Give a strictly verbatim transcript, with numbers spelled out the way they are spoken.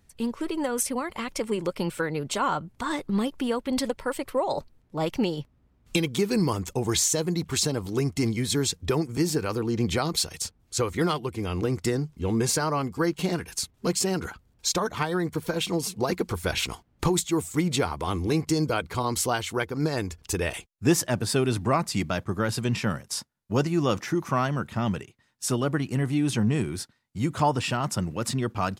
including those who aren't actively looking for a new job, but might be open to the perfect role, like me. In a given month, over seventy percent of LinkedIn users don't visit other leading job sites. So if you're not looking on LinkedIn, you'll miss out on great candidates, like Sandra. Start hiring professionals like a professional. Post your free job on linkedin.com slash recommend today. This episode is brought to you by Progressive Insurance. Whether you love true crime or comedy, celebrity interviews or news, you call the shots on what's in your podcast